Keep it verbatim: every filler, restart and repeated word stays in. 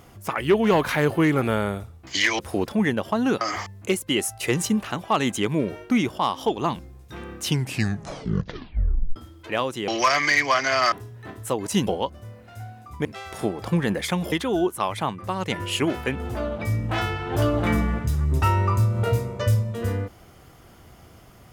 咋又要开会了呢？有普通人的欢乐 ，S B S 全新谈话类节目《对话后浪》，倾听普通，了解完没完啊？走进我，普通人的生活。每周五早上八点十五分。